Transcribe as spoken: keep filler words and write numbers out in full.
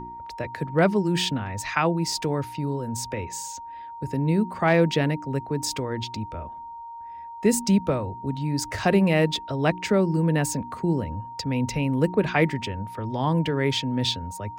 that could revolutionize how we store fuel in space with a new cryogenic liquid storage depot. This depot would use cutting-edge electroluminescent cooling to maintain liquid hydrogen for long-duration missions like